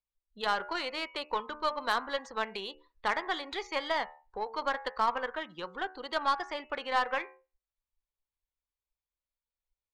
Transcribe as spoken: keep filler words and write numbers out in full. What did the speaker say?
யாருக்கோ இதயத்தை கொண்டு போகும் ஆம்புலன்ஸ் வண்டி தடங்கலின்றி செல்ல போக்குவரத்து காவலர்கள் எவ்வளவு துரிதமாக செயல்படுகிறார்கள்.